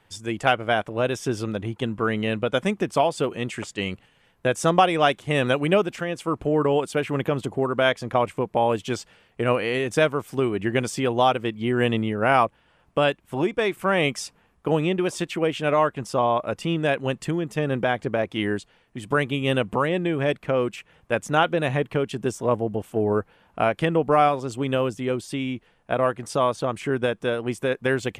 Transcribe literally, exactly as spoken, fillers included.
the type of athleticism that he can bring in. But I think that's also interesting that somebody like him, that we know the transfer portal, especially when it comes to quarterbacks in college football, is just, you know, it's ever fluid. You're going to see a lot of it year in and year out. But Felipe Franks, going into a situation at Arkansas, a team that went two and ten in back-to-back years, who's bringing in a brand-new head coach that's not been a head coach at this level before. Uh, Kendall Briles, as we know, is the O C at Arkansas, so I'm sure that uh, at least that there's a